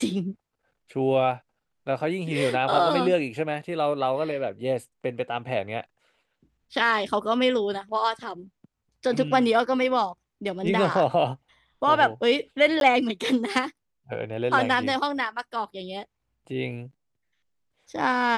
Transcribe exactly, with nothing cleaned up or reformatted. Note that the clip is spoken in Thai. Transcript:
จริงชัวร์แล้วเขายิ่งหิวหิวเอน้ำเขาก็ไม่เลือกอีอกใช่ไหมที่เราเราก็เลยแบบ yes เป็นไปตามแผนเงี้ยใช่เขาก็ไม่รู้นะว่าอ้อทำจนอืมทุกวันนี้อ้อก็ไม่บอกเดี๋ยวมันด่าจริงเหรอโอ้โหว่าแบบเอ้ยเล่นแรงเหมือนกันนะเออเนี่ยเล่นเอาน้ำในแรงจริงห้องน้ำมากรอกอย่างเงี้ยจริงใช่